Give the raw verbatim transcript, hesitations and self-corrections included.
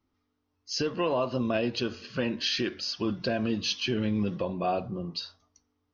Several other major French ships were damaged during the bombardment.